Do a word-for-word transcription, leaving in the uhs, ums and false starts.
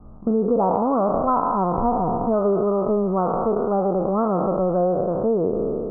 when you get out more, flat out of heaven, kill these little things like six-legged iguanas that they raise for food.